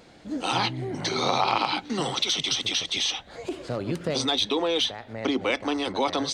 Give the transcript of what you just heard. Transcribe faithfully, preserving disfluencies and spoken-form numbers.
А? Да. Ну, тише, тише, тише, тише. Значит, думаешь, при Бэтмене Готэм